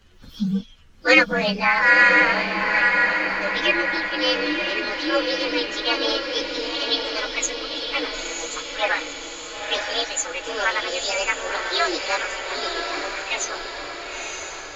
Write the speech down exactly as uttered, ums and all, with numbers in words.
Bueno, pues la gobierno tiene el motivo que gobierno en Chile de incremento de los precios mexicanos, esas pruebas P C R, sobre todo a la mayoría de la población y claro, en este caso